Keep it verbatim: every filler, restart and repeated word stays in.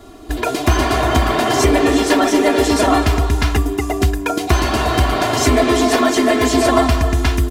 现在流行什么？现在流行什么？现在流行什么？现在流行什么？